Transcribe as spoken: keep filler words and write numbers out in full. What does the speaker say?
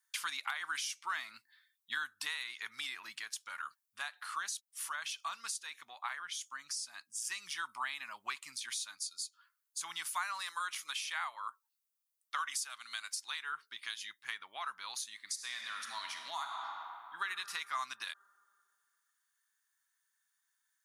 For the Irish Spring, your day immediately gets better. That crisp, fresh, unmistakable Irish Spring scent zings your brain and awakens your senses. So when you finally emerge from the shower, thirty-seven minutes later, because you pay the water bill so you can stay in there as long as you want, you're ready to take on the day.